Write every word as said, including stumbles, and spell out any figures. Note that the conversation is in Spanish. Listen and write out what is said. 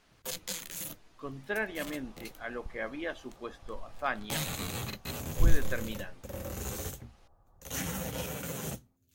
Contrariamente a lo que había supuesto Azaña, fue determinante.